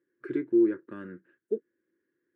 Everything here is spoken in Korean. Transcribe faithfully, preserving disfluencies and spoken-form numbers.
그리고 약간 꼭